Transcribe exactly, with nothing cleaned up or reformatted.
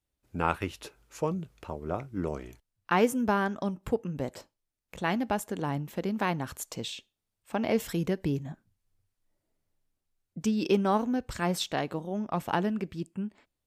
Nachricht von Paula Loy. Eisenbahn und Puppenbett. Kleine Basteleien für den Weihnachtstisch. Von Elfriede Behne. Die enorme Preissteigerung auf allen Gebieten